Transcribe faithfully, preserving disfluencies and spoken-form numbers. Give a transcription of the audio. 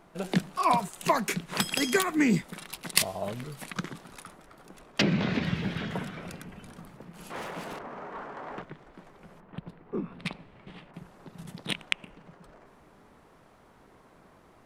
Oh fuck! They got me. Fog.